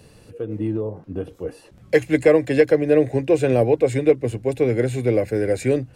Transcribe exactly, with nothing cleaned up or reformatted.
defendido después. Explicaron que ya caminaron juntos en la votación del presupuesto de egresos de la Federación,